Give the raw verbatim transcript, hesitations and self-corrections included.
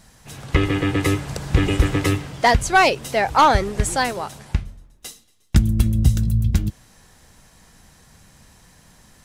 That's right, they're on the sidewalk.